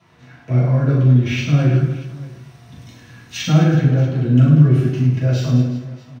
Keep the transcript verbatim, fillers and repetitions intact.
by R W Schneider. Schneider conducted a number of fatigue tests on